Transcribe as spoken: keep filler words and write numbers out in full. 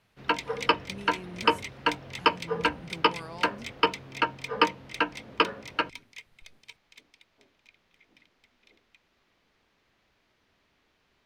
means um, the world.